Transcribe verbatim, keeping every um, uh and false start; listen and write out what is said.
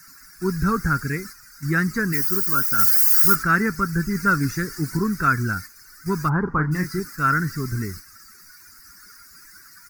उद्धव ठाकरे यांच्या नेतृत्वाचा व कार्यपद्धतीचा विषय उकरून काढला व बाहेर पडण्याचे कारण शोधले.